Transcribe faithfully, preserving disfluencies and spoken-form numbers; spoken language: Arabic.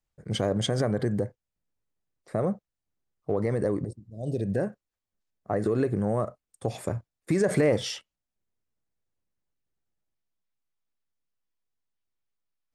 مش ع- مش عايز عن الريد ده، فاهمه؟ هو جامد قوي، بس عند الريد ده عايز اقول لك ان هو تحفه. في ذا فلاش.